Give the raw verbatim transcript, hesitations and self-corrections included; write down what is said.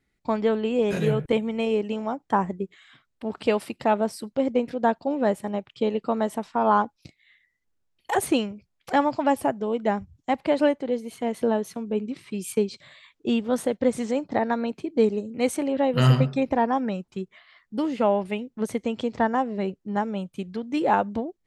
Quando eu li ele, eu Sério? terminei ele em uma tarde, porque eu ficava super dentro da conversa, né? Porque ele começa a falar, assim, é uma conversa doida. É porque as leituras de C S. Lewis são bem difíceis e você precisa entrar na mente dele. Nesse livro aí você tem que Aham. entrar na mente do jovem, você tem que entrar na, ve- na mente do diabo.